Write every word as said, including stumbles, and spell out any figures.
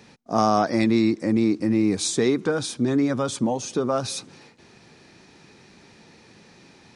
uh, and, he, and, he, and He has saved us, many of us, most of us.